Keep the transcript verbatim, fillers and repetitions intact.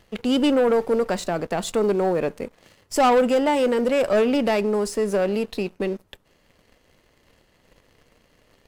TV ನೋಡೋಕ್ಕೂ ಕಷ್ಟ ಆಗುತ್ತೆ, ಅಷ್ಟೊಂದು ನೋವು ಇರುತ್ತೆ. ಸೊ ಅವ್ರಿಗೆಲ್ಲ ಏನಂದ್ರೆ ಅರ್ಲಿ ಡಯಾಗ್ನೋಸಿಸ್, ಅರ್ಲಿ ಟ್ರೀಟ್ಮೆಂಟ್